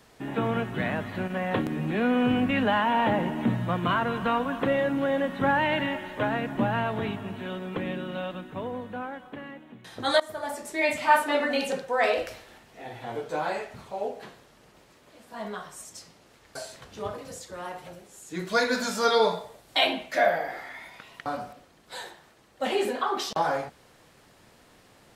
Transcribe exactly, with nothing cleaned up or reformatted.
Photographs an afternoon delight. My motto's always been, when it's right, it's right. Why wait until the middle of a cold, dark night? Unless the less experienced cast member needs a break. And have a Diet Coke? If I must. Do you want me to describe his? You played with this little... anchor. Um, but he's an unction. I